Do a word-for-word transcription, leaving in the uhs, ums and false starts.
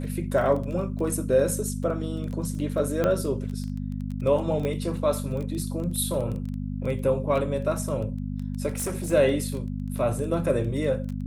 sacrificar alguma coisa dessas para mim conseguir fazer as outras. Normalmente eu faço muito isso com sono, ou então com alimentação. Só que se eu fizer isso fazendo academia,